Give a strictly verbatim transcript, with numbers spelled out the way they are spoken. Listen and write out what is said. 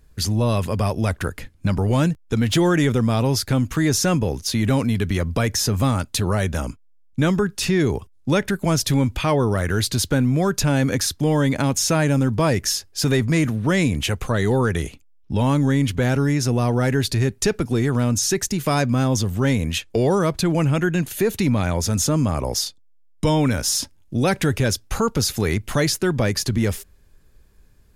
love about Lectric. Number one, the majority of their models come pre-assembled, so you don't need to be a bike savant to ride them. Number two, Lectric wants to empower riders to spend more time exploring outside on their bikes, so they've made range a priority. Long-range batteries allow riders to hit typically around sixty-five miles of range, or up to one hundred fifty miles on some models. Bonus, Lectric has purposefully priced their bikes to be a